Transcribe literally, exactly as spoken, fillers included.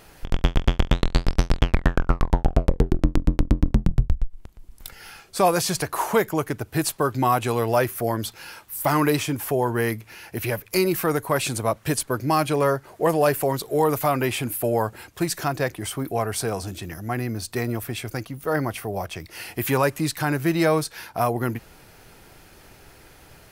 So that's just a quick look at the Pittsburgh Modular Lifeforms Foundation four rig. If you have any further questions about Pittsburgh Modular or the Lifeforms or the Foundation four, please contact your Sweetwater sales engineer. My name is Daniel Fisher. Thank you very much for watching. If you like these kind of videos, uh, we're going to be